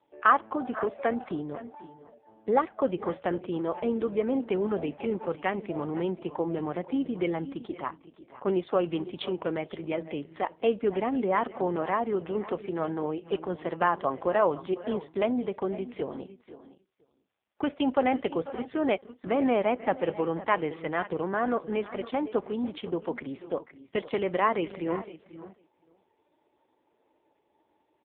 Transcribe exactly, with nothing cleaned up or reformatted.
Arco di Costantino. L'Arco di Costantino è indubbiamente uno dei più importanti monumenti commemorativi dell'antichità. Con i suoi venticinque metri di altezza è il più grande arco onorario giunto fino a noi e conservato ancora oggi in splendide condizioni. Questa imponente costruzione venne eretta per volontà del Senato romano nel trecentoquindici dopo Cristo per celebrare il trionfo